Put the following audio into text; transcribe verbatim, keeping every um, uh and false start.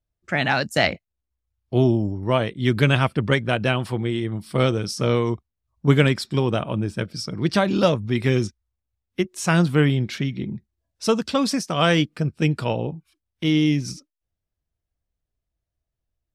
print, I would say. Oh, right. You're going to have to break that down for me even further. So we're going to explore that on this episode, which I love because it sounds very intriguing. So the closest I can think of is